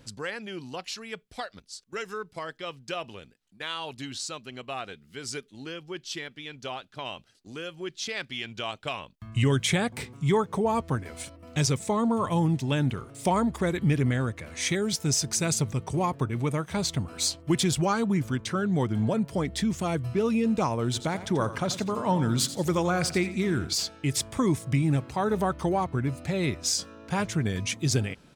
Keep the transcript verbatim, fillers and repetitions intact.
brand new luxury apartments. River Park of Dublin. Now do something about it. Visit live with champion dot com. live with champion dot com. Your check, your cooperative. As a farmer-owned lender, Farm Credit Mid-America shares the success of the cooperative with our customers, which is why we've returned more than one point two five billion dollars back to our customer owners over the last eight years. It's proof being a part of our cooperative pays. Patronage is an